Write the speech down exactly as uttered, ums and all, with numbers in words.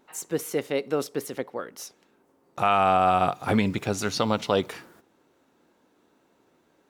specific, those specific words? Uh, I mean, because there's so much like